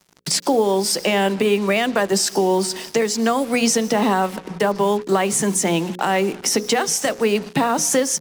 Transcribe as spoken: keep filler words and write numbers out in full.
schools and being ran by the schools, there's no reason to have double licensing. I suggest that we pass this